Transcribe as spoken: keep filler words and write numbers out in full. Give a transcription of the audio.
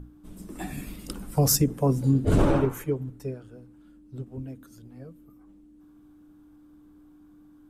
Você pode me pegar o filme Terra do Boneco de Neve?